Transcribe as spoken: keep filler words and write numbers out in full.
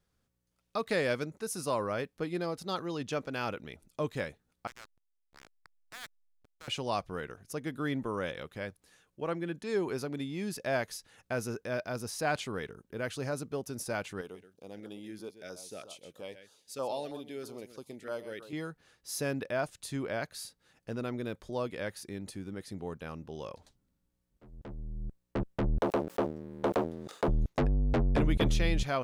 Okay, Evan, this is all right, but you know, it's not really jumping out at me. Okay, I got special operator. It's like a green beret, okay? What I'm going to do is I'm going to use X as a as a saturator. It actually has a built-in saturator, and I'm going to use it as such, okay? So all I'm going to do is I'm going to click and drag right here, send F to X, and then I'm going to plug X into the mixing board down below. And we can change how